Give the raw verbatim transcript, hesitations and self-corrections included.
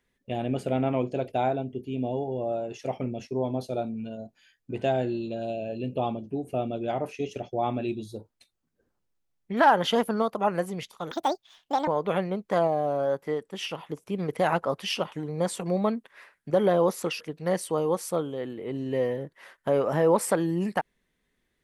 يعني مثلا انا قلت لك تعالى انتوا تيم اهو، آه، اشرحوا المشروع مثلا، آه، بتاع ال- آه، اللي انتوا عملتوه، فما بيعرفش يشرح هو عمل ايه بالظبط. لا انا شايف ان هو طبعا لازم يشتغل الحته دي، لان موضوع ان انت ت- تشرح للتيم بتاعك او تشرح للناس عموما، ده اللي هيوصل للناس وهيوصل ال ال هي- هيوصل اللي انت